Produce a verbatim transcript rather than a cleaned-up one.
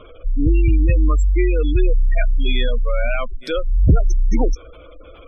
Me and my skill live happily ever after.